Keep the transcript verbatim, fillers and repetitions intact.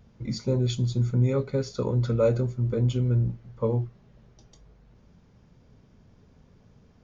Isländischen Sinfonieorchester unter Leitung von Benjamin Pope.